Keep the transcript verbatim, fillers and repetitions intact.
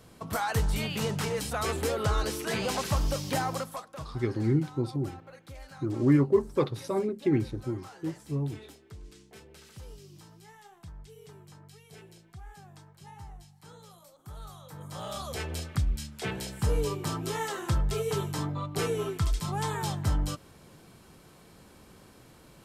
가기가 너무 힘들어서 오히려 골프가 더 싼 느낌이 있어서 골프를 하고 있어.